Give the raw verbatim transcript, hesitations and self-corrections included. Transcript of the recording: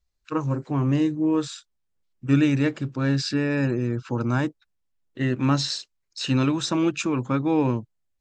Para jugar con amigos, yo le diría que puede ser eh, Fortnite. Eh, más, si no le gusta mucho el juego,